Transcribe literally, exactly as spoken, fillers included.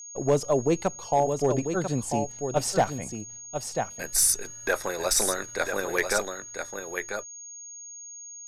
was a wake-up call was for the urgency for the of staffing. Of staffing. It's definitely a lesson learned. Definitely, definitely a wake-up. Definitely a wake-up.